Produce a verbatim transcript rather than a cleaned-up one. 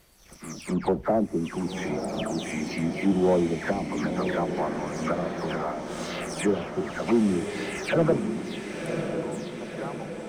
Importante in tutti i, i ruoli del campo, il mezzo campo hanno il carattere della stessa, quindi è una